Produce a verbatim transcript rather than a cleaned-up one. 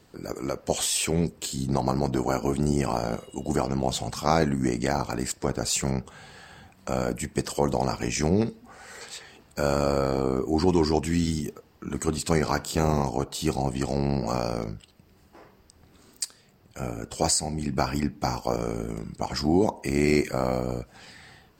la, la portion qui normalement devrait revenir euh, au gouvernement central, eu égard à l'exploitation euh, du pétrole dans la région. Euh, au jour d'aujourd'hui, le Kurdistan irakien retire environ euh, euh, trois cent mille barils par, euh, par jour et euh,